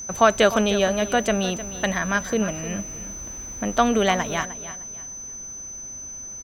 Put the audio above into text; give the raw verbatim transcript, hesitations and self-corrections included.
พอเจอคนเยอะๆงั้นก็จะมีปัญหามากขึ้นเหมือนมันต้องดูแลหลายอย่าง